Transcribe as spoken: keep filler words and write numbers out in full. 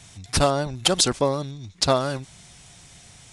Time jumps are fun. Time.